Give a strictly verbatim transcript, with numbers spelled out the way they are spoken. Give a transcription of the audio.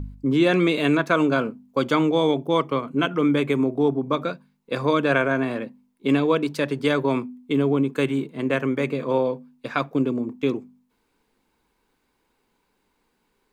Njiyanmi e natal ngal ko jangowo goto naɗɗo mbege mo goobu baka e hoodere ranere ina waɗi cati jeegom ina woni kadi e nder mbege o e hakkunde mum teru.